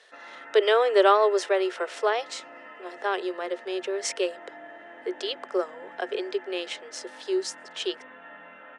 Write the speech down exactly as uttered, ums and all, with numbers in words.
But knowing that all was ready for flight, I thought you might have made your escape. The deep glow of indignation suffused the cheeks.